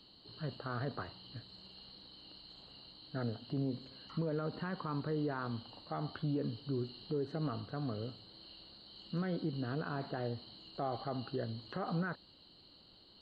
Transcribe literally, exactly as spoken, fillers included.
ให้พาให้ไปนั่นแหละที่นี่เมื่อเราใช้ความพยายามความเพียรอยู่โดยสม่ำเสมอไม่อิจฉาละอาใจต่อความเพียรเพราะอำนาจ